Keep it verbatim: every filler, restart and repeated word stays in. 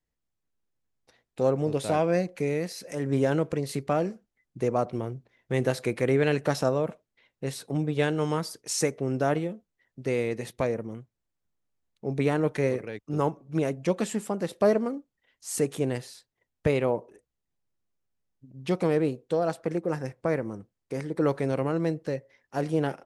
Todo el mundo Total. sabe que es el villano principal de Batman, mientras que Kraven el Cazador es un villano más secundario de, de Spider-Man. Un villano que Correcto. no, mira, yo que soy fan de Spider-Man, sé quién es, pero yo que me vi todas las películas de Spider-Man, que es lo que, lo que normalmente alguien a-